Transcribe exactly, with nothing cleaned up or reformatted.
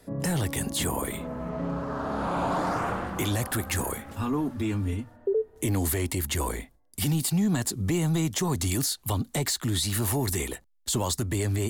Elegant joy. Electric joy. Hallo B M W. Innovative joy. Geniet nu met B M W Joy Deals van exclusieve voordelen. Zoals de B M W